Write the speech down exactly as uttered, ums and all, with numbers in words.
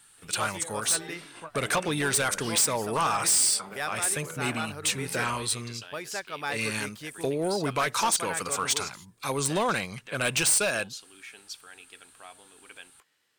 at the time, of course. But a couple of years after we sell Ross, I think maybe two thousand four, we buy Costco for the first time. I was learning, and I just said,